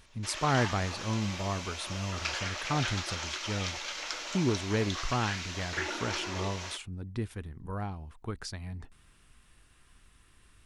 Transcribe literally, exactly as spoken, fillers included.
Inspired by his own barbarous melodies and the contents of his jug, he was ready primed to gather fresh lulls from the diffident brow of Quicksand.